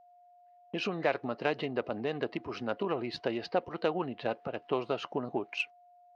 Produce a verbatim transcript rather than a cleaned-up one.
És un llargmetratge independent de tipus naturalista i està protagonitzat per actors desconeguts.